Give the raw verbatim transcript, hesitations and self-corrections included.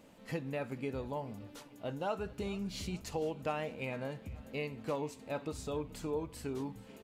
could never get along. Another thing she told Diana in Ghost episode two oh two